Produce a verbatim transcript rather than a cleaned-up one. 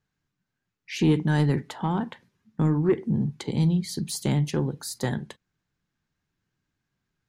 She had neither taught nor written to any substantial extent.